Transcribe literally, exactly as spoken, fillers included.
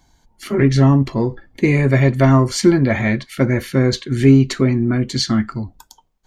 For example, the overhead valve cylinder head for their first V-twin motorcycle.